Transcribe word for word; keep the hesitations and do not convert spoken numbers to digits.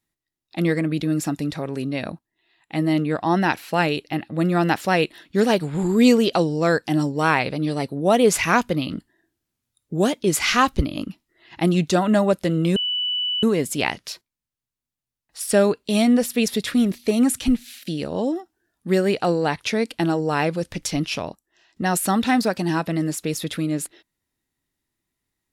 and you're going to be doing something totally new. And then you're on that flight. And when you're on that flight, you're like really alert and alive. And you're like, what is happening? What is happening? And you don't know what the new is yet. So in the space between, things can feel really electric and alive with potential. Now, sometimes what can happen in the space between is